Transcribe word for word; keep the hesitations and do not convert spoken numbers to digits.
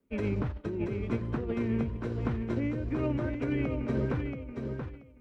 Waiting for you.